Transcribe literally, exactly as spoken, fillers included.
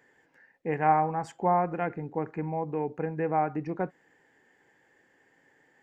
Era una squadra che in qualche modo prendeva dei giocatori